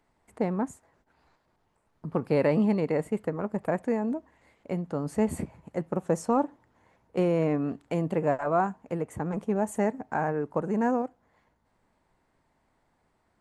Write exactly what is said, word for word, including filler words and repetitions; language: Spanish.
sistemas, porque era ingeniería de sistemas lo que estaba estudiando. Entonces, el profesor em, entregaba el examen que iba a hacer al coordinador